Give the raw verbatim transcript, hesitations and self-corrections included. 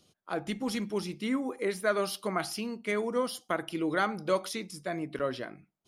El tipus impositiu és de dos coma cinc euros per quilogram d'òxids de nitrogen.